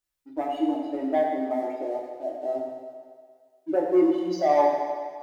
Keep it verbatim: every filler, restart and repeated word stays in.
In fact, she went to stay back by herself. But, uh, but then she saw